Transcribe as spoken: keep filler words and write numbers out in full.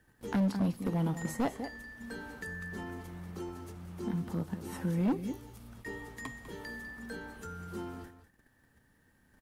underneath the one opposite and pull that through.